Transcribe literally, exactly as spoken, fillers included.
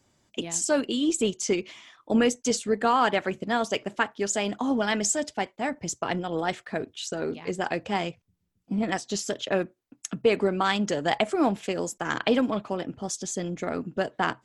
It's yeah. so easy to almost disregard everything else. Like the fact you're saying, oh, well, I'm a certified therapist, but I'm not a life coach. So yeah. is that okay? I think that's just such a, a big reminder that everyone feels that. I don't want to call it imposter syndrome, but that